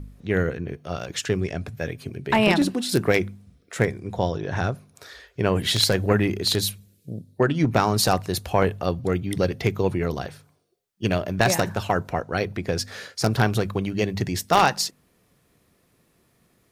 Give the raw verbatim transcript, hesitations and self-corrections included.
you're an uh, extremely empathetic human being, I am. which is which is a great trait and quality to have. You know, it's just like where do you, it's just where do you balance out this part of where you let it take over your life? You know, and that's yeah. like the hard part, right? Because sometimes, like when you get into these thoughts,